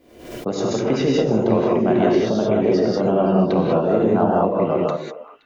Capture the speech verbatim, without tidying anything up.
Les superfícies de control primàries són aquelles que donen el control de l'aire a una pilota.